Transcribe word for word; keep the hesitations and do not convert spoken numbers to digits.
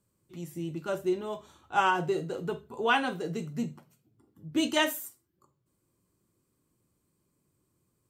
A P C because they know uh, the, the, the one of the, the, the biggest